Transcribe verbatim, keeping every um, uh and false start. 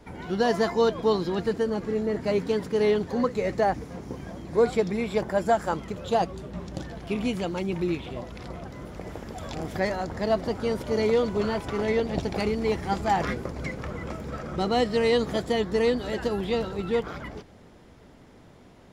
Туда заходит полностью. Вот это, например, Кайкенский район Кумыки, это больше ближе к казахам, Кипчак. Киргизам они ближе. Карабтакенский район, Буйнацкий район, это коренные хазары. Бабайский район, Хасарский район, это уже идет